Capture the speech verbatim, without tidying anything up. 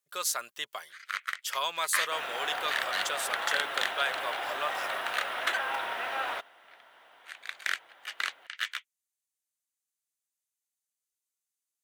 ମାନସିକ ଶାନ୍ତି ପାଇଁ ଛଅ ମାସର ମୌଳିକ ଖର୍ଚ୍ଚ ସଞ୍ଚୟ କରିବା ଏକ ଭଲ ଧାରଣା।